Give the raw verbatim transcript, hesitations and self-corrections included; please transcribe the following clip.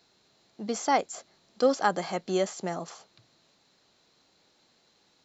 besides those are the happier smells